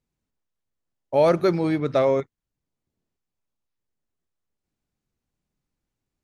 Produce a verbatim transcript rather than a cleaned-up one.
और कोई मूवी बताओ।